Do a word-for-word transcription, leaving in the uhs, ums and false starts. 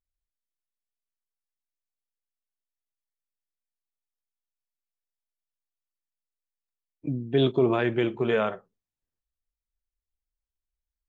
बिल्कुल भाई, बिल्कुल यार।